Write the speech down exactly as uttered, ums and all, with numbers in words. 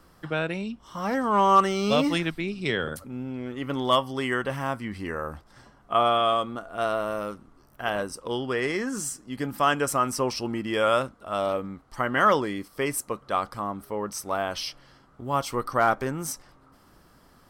everybody. Hi, Ronnie. Lovely to be here. Mm, even lovelier to have you here. Um, uh, as always, you can find us on social media, um, primarily facebook.com forward slash watch what crappens.